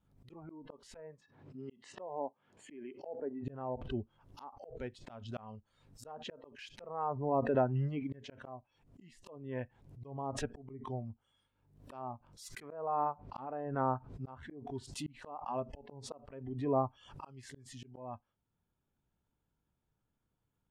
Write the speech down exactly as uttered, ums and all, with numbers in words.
Druhý útok Saints, nič z toho, Philly opäť ide na loptu a opäť touchdown. Začiatok štrnásť nula, teda nik nečakal, isto nie domáce publikum. Tá skvelá aréna na chvíľku stíchla, ale potom sa prebudila a myslím si, že bola